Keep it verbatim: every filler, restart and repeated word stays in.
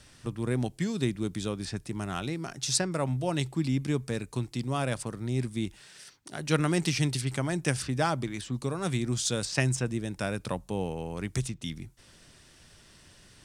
produrremo più dei due episodi settimanali, ma ci sembra un buon equilibrio per continuare a fornirvi aggiornamenti scientificamente affidabili sul coronavirus senza diventare troppo ripetitivi.